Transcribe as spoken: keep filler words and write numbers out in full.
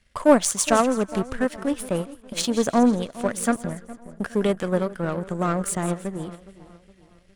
Of course, Estralla would be perfectly safe if she was only at Fort Sumter, concluded the little girl with a long sigh of relief.